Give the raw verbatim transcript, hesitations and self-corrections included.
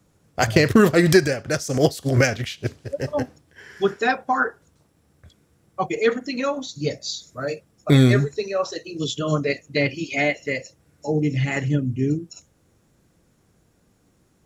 I can't prove how you did that, but that's some old school magic shit. Well, with that part, okay, everything else, yes, right? Like mm. Everything else that he was doing that, that he had, that Odin had him do,